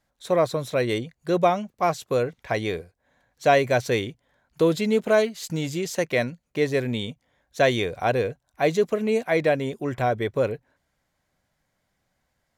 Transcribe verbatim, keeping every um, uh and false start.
सरासनस्रायै गोबां पासफोर थायो, जाय गासै द'जि निफ्राय स्निजि सेकेन्ड गेजेरनि जायो आरो आइजोफोरनि आयदानि उल्था बेफोर